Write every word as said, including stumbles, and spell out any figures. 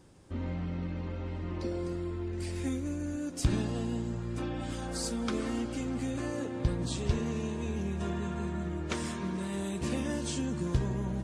그대 손에 낀 그 먼지 내게 주고